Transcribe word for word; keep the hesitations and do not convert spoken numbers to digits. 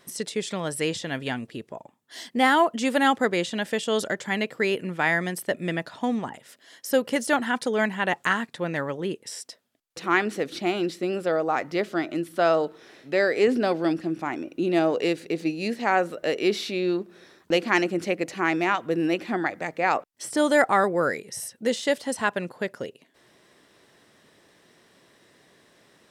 institutionalization of young people. Now, juvenile probation officials are trying to create environments that mimic home life, so kids don't have to learn how to act when they're released. Times have changed. Things are a lot different, and so there is no room confinement. You know, if, if a youth has an issue, they kind of can take a time out, but then they come right back out. Still, there are worries. This shift has happened quickly.